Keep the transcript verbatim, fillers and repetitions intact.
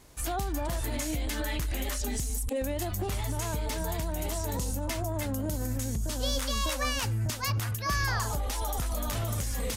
So lovely. Doesn't it feel like Christmas? Spirit of Christmas. Yes, it feels like Christmas. D J Red, let's go.